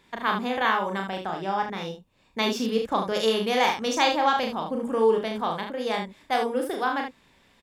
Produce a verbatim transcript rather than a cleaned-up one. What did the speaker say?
ทำให้เรานำไปต่อยอดในในชีวิตของตัวเองเนี่ยแหละไม่ใช่แค่ว่าเป็นของคุณครูหรือเป็นของนักเรียนแต่อุ้มรู้สึกว่ามัน